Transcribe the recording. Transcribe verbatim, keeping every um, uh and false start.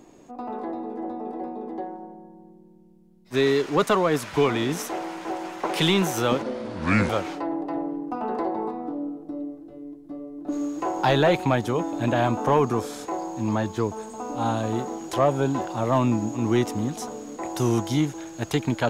The waterways goal is cleanse the river. I like my job and I am proud of in my job. I travel around on wheat mills to give a technical